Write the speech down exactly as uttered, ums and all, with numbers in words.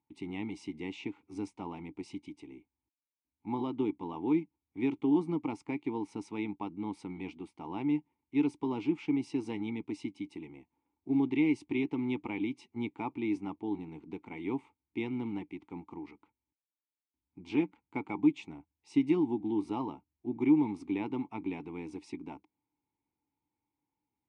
тенями сидящих за столами посетителей. Молодой половой виртуозно проскакивал со своим подносом между столами и расположившимися за ними посетителями, умудряясь при этом не пролить ни капли из наполненных до краев пенным напитком кружек. Джек, как обычно, сидел в углу зала, угрюмым взглядом оглядывая завсегдат.